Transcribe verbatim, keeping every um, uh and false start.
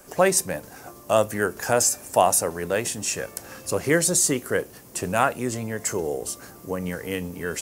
placement of your cusp-fossa relationship. So here's a secret to not using your tools when you're in your